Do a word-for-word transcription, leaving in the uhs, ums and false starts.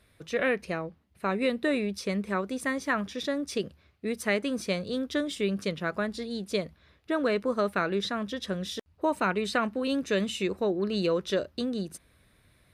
之二条，法院对于前条第三项之申请，于裁定前应征询检察官之意见，认为不合法律上之程式，或法律上不应准许或无理由者，应以